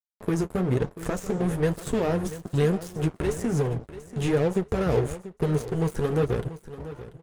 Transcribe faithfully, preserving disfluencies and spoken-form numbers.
coisa com a mira. Faça movimentos suaves, lentos, de precisão, de alvo para alvo, como estou mostrando agora.